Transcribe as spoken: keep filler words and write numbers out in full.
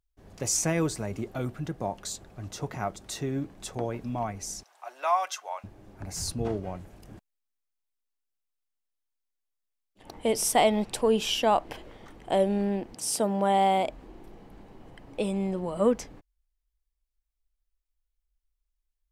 The sales lady opened a box and took out two toy mice, a large one and a small one. It's set in a toy shop um, somewhere in the world.